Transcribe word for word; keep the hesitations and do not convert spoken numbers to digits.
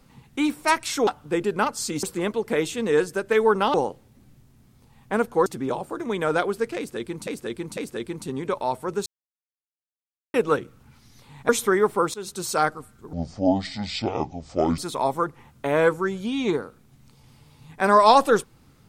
Effectual. They did not cease. The implication is that they were not full. And of course, to be offered, and we know that was the case. They can taste, they can taste, they continue to offer the repeatedly. Verse three refers to sacrifices offered every year. And our authors